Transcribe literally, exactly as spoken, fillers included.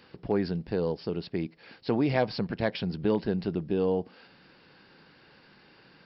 poison pill, so to speak. So we have some protections built into the bill